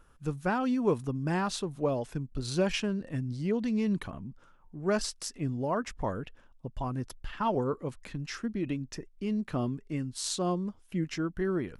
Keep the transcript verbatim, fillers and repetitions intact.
The value of the mass of wealth in possession and yielding income rests in large part upon its power of contributing to income in some future period.